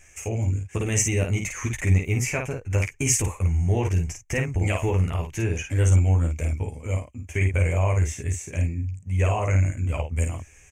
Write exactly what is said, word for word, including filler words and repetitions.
Volgende. Voor de mensen die dat niet goed kunnen inschatten, dat is toch een moordend tempo ja. voor een auteur. Dat is een moordend tempo. Ja, twee per jaar is, is en jaren, ja, bijna